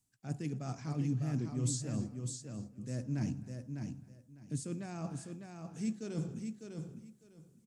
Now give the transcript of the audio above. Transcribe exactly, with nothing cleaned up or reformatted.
I think about how you handled yourself, yourself that night, that night. And so now, so now he could have, he could have,